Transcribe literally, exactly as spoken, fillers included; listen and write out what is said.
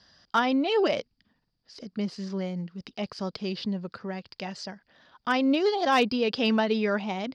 "I knew it," said Missus Lynde with the exultation of a correct guesser. "I knew that idea came out of your head.